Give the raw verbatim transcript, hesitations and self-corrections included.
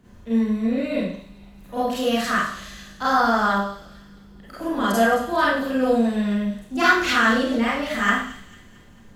อืมโอเคค่ะเอ่อคุณหมอจะรบกวนคุณลุงย่ำเท้านิดนึงได้ไหมคะ